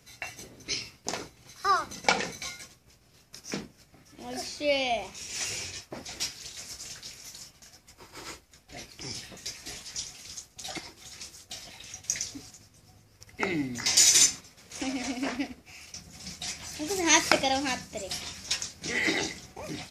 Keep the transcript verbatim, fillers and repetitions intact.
哦，我去。हाथ से करो हाथ से